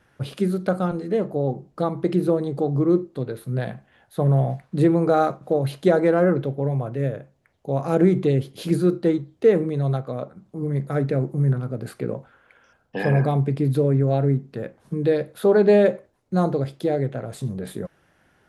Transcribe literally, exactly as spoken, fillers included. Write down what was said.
引きずった感じでこう岸壁沿いにこうぐるっとですね、その自分がこう引き上げられるところまでこう歩いて引きずっていって海の中、海、相手は海の中ですけど、そのええ。岸壁沿いを歩いて、でそれでなんとか引き上げたらしいんですよ。